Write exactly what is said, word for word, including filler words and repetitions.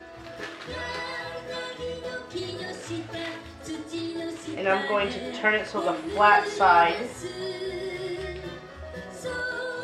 And I'm going to turn it so the flat side